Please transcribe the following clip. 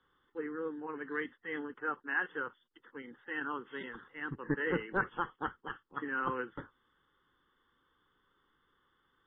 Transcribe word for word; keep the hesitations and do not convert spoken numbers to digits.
really one of the great Stanley Cup matchups between San Jose and Tampa Bay, which, you know, is